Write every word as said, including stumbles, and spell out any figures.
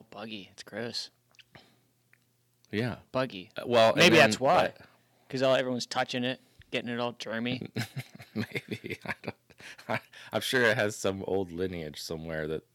Buggy. It's gross. Yeah. Buggy. Uh, well, maybe then, that's why. Because all everyone's touching it, getting it all germy. Maybe. I don't, I, I'm sure it has some old lineage somewhere that